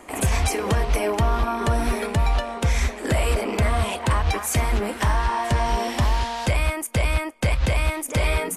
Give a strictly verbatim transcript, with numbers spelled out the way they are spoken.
Do what they want. Late at night, I pretend we are. Dance, dance, dance, dance, dance.